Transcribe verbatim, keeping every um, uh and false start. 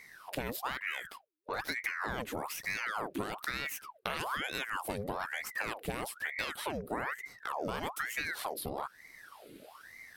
Can't find out what the Outro Scanner podcast. I read everything by next podcast production growth and monetization.